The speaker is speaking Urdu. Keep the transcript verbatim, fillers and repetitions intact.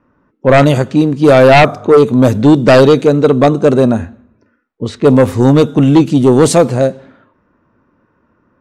قرآن حکیم کی آیات کو ایک محدود دائرے کے اندر بند کر دینا ہے، اس کے مفہوم کلی کی جو وسعت ہے